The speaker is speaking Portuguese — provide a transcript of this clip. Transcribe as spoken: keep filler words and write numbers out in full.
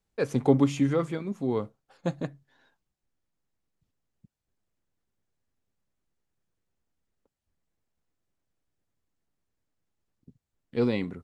É, sem combustível o avião não voa. Eu lembro.